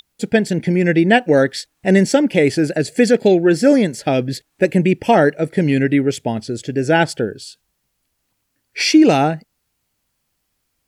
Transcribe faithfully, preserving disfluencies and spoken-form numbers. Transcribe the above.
participants and community networks, and in some cases as physical resilience hubs that can be part of community responses to disasters. Sheila